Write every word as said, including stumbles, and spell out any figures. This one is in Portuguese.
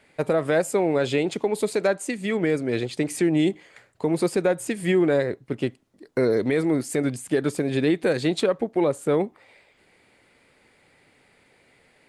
atravessam a gente como sociedade civil mesmo, e a gente tem que se unir como sociedade civil, né? Porque uh, mesmo sendo de esquerda ou sendo de direita, a gente é a população